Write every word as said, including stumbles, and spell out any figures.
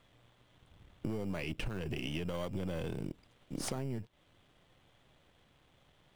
ruin my eternity. You know, I'm gonna sign your